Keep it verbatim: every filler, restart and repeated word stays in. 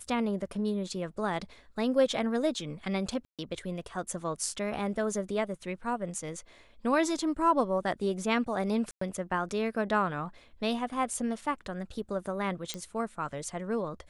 Understanding the community of blood, language, and religion, an antipathy between the Celts of Ulster and those of the other three provinces, nor is it improbable that the example and influence of Baldur Godano may have had some effect on the people of the land which his forefathers had ruled.